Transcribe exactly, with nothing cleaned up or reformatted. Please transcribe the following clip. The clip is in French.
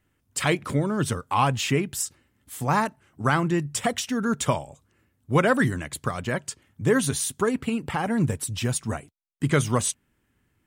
Tight corners or odd shapes? Flat, rounded, textured, or tall? Whatever your next project, there's a spray paint pattern that's just right. Because Rust...